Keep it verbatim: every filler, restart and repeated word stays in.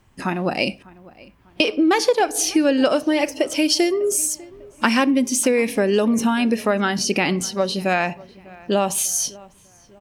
kind of way. It measured up to a lot of my expectations. I hadn't been to Syria for a long time before I managed to get into Rojava last